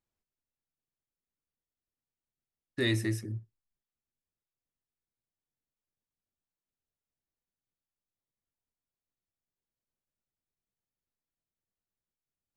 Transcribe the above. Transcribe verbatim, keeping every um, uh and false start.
Sei, sei, sei.